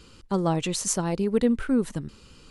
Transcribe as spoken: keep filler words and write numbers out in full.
A larger society would improve them.